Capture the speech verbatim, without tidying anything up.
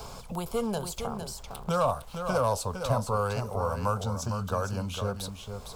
within those, within terms. those terms. There are. There, there are also there temporary, also temporary or emergency or guardianships. guardianships.